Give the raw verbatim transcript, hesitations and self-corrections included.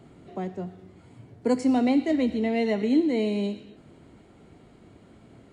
Próximamente, el veintinueve de abril de